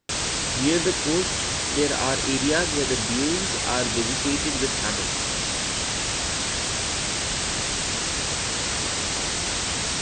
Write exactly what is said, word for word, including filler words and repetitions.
Near the coast, there are areas where the dunes are vegetated with hammocks.